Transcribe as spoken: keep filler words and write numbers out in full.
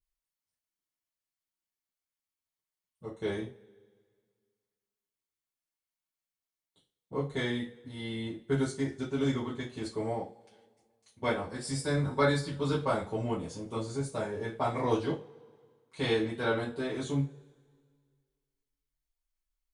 Ok, ok, y, pero es que yo te lo digo porque aquí es como, bueno, existen varios tipos de pan comunes, entonces está el pan rollo, que literalmente es un,